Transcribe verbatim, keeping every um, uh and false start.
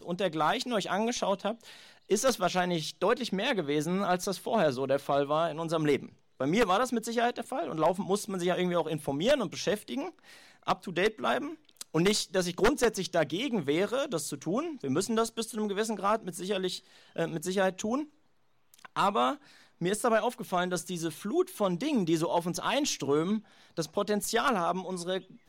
und dergleichen euch angeschaut habt, ist das wahrscheinlich deutlich mehr gewesen, als das vorher so der Fall war in unserem Leben. Bei mir war das mit Sicherheit der Fall und laufend musste man sich ja irgendwie auch informieren und beschäftigen, up to date bleiben. Und nicht, dass ich grundsätzlich dagegen wäre, das zu tun. Wir müssen das bis zu einem gewissen Grad mit, sicherlich, äh, mit Sicherheit tun. Aber mir ist dabei aufgefallen, dass diese Flut von Dingen, die so auf uns einströmen, das Potenzial haben, unsere